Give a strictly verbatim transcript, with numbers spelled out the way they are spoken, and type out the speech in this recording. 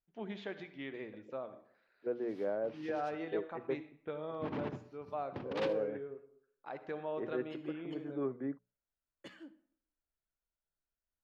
Tipo o Richard Gere, sabe? Tá ligado. E aí ele é o capitão do bagulho. É. Aí tem uma outra ele é menina. Tipo de dormir.